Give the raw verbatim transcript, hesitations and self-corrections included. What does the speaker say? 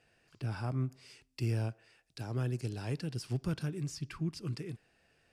Da haben der damalige Leiter des Wuppertal-Instituts und der